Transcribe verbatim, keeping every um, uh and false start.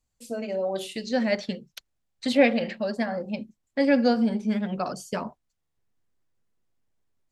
词里的，我去，这还挺，这确实挺抽象的，挺，但这歌肯定听着很搞笑。